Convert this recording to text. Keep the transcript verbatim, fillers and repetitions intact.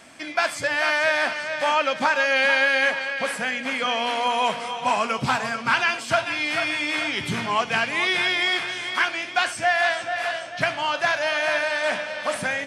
این بسه بالو پره حسینی و بالو پره منم شدی تو مادری همین بسه که مادر حسین